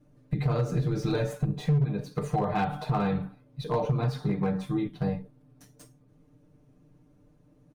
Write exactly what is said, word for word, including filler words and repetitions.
Because it was less than two minutes before half-time, it automatically went to replay.